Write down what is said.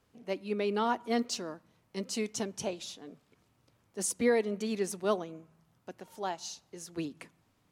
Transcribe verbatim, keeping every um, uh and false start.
that you may not enter into temptation. The spirit indeed is willing, but the flesh is weak.